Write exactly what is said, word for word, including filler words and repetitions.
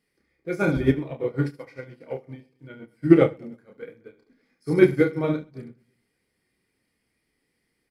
der sein Leben aber höchstwahrscheinlich auch nicht in einem Führerbunker beendet. Somit wird man dem